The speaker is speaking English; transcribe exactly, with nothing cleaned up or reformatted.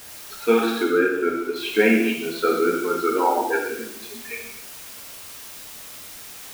close to it, but the strangeness of it was at all evident to me.